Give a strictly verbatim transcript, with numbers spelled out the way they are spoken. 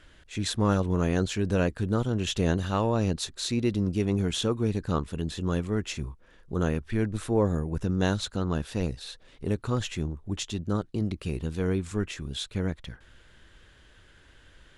She smiled when I answered that I could not understand how I had succeeded in giving her so great a confidence in my virtue when I appeared before her with a mask on my face, in a costume which did not indicate a very virtuous character.